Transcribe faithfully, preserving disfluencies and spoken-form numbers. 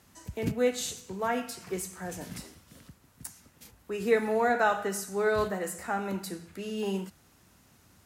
in which light is present. We hear more about this world that has come into being